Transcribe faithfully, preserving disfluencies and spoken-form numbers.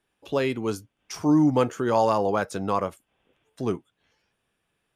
played was true Montreal Alouettes and not a fluke.